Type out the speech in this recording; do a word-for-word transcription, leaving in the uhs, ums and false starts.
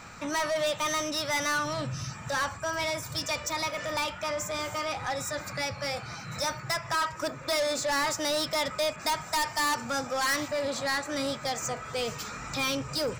मैं विवेकानंद जी बना हूँ। तो आपको मेरा स्पीच अच्छा लगे तो लाइक करें, शेयर करें और सब्सक्राइब करें। जब तक आप खुद पे विश्वास नहीं करते तब तक आप भगवान पे विश्वास नहीं कर सकते। Thank you.